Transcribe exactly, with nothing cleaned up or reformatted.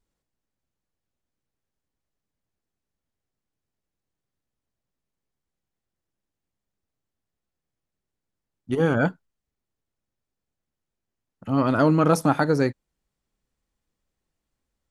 ياه. اه، انا اول مره اسمع حاجه زي